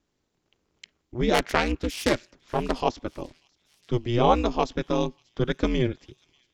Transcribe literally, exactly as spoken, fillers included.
We are trying to shift from the hospital to beyond the hospital to the community.